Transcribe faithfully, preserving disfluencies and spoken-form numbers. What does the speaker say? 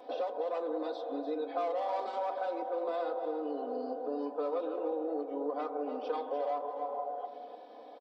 شطر المسجد الحرام وحيث ما كنتم فولوا وجوهكم شطره